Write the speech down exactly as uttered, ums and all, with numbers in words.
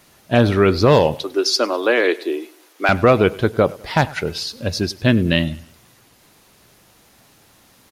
As a result of this similarity, my brother took up Patras as his pen name.